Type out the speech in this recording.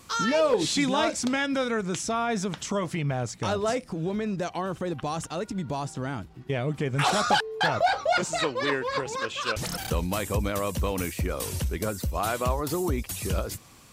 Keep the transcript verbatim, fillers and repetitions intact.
No, she likes not. men that are the size of trophy mascots. I like women that aren't afraid of boss. I like to be bossed around. Yeah, okay, then shut the f up. This is a weird Christmas show. The Mike O'Mara Bonus Show, because five hours a week just